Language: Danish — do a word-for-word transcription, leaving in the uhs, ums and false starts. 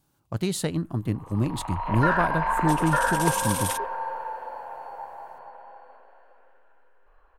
Og det er sagen om den rumænske medarbejder Florin Toroșnică.